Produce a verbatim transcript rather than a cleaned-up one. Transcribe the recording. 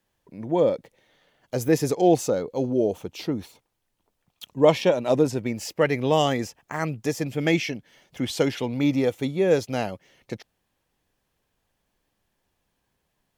and work, as this is also a war for truth. Russia and others have been spreading lies and disinformation through social media for years now to